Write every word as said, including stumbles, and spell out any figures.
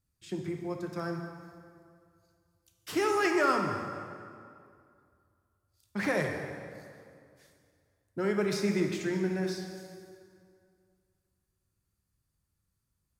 people at the time? Killing them! Okay. Now, anybody see the extreme in this?